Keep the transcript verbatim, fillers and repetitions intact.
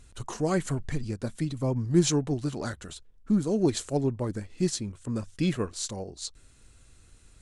to cry for pity at the fate of our miserable little actress, who is always followed by the hissing from the theatre stalls.